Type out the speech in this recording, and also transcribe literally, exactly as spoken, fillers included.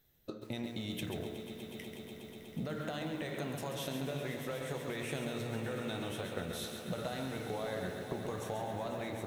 in each row. The time taken for single refresh operation is one hundred nanoseconds. The time required to perform one refresh